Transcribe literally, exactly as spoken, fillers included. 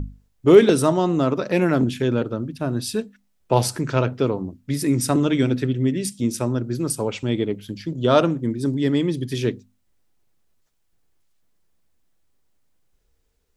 Böyle zamanlarda en önemli şeylerden bir tanesi baskın karakter olmak. Biz insanları yönetebilmeliyiz ki insanlar bizimle savaşmaya gelebilsin. Çünkü yarın bir gün bizim bu yemeğimiz bitecek.